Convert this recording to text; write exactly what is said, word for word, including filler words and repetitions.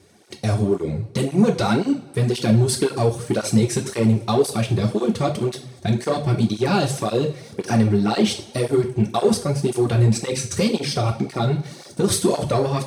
Erholung. Denn nur dann, wenn sich dein Muskel auch für das nächste Training ausreichend erholt hat und dein Körper im Idealfall mit einem leicht erhöhten Ausgangsniveau dann ins nächste Training starten kann, wirst du auch dauerhaft